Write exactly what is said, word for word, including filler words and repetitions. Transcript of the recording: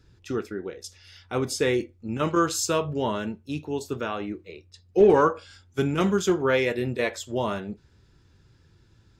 two or three ways. I would say number sub one equals the value eight, or the numbers array at index one